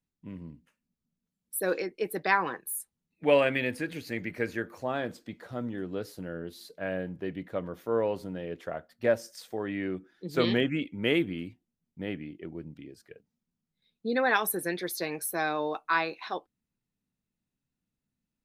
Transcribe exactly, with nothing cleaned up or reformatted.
Mm-hmm. So it, it's a balance. Well, I mean, it's interesting because your clients become your listeners and they become referrals and they attract guests for you. Mm-hmm. So maybe, maybe, maybe it wouldn't be as good. You know what else is interesting? So I help